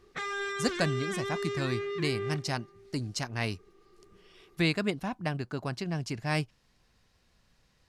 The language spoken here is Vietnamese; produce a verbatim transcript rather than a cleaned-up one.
Rất cần những giải pháp kịp thời để ngăn chặn tình trạng này. Về các biện pháp đang được cơ quan chức năng triển khai,